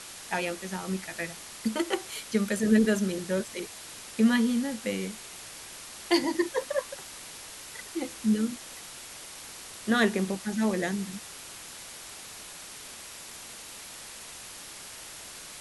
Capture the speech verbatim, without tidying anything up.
había empezado mi carrera. Yo empecé en el dos mil doce, imagínate. No. No, el tiempo pasa volando.